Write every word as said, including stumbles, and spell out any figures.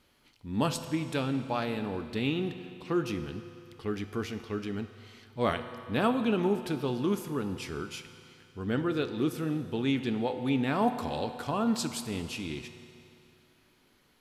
must be done by an ordained clergyman, clergy person, clergyman. All right, now we're going to move to the Lutheran Church. Remember that Lutheran believed in what we now call consubstantiation.